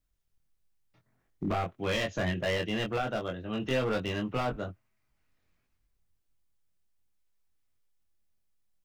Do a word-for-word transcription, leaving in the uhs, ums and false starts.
Va, pues, esa gente allá tiene plata, parece mentira, pero tienen plata.